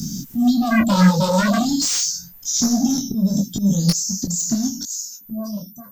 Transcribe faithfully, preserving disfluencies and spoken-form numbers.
una ventana de lladres s'obre obertures d'escacs,